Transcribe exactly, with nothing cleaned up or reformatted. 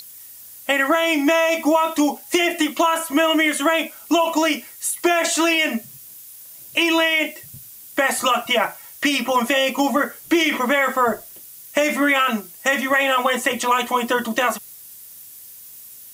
And the rain may go up to fifty plus millimeters of rain locally, especially in inland. Best luck to you, people in Vancouver. Be prepared for heavy rain on, heavy rain on Wednesday, July twenty-third, two thousand.